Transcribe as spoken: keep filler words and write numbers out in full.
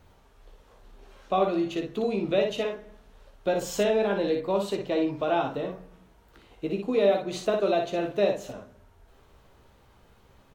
Paolo dice: tu invece persevera nelle cose che hai imparate e di cui hai acquistato la certezza.